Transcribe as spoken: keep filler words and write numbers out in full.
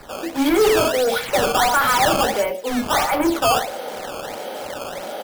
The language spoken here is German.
Lüneburg ist verheiratet und hat einen Kopf.